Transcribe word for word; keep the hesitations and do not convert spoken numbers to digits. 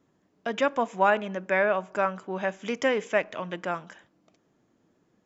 a drop of wine in a barrel of gunk would have little effect on the gunk